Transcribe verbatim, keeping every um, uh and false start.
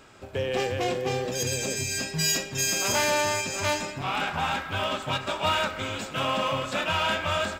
My heart knows what the wild goose knows, and I must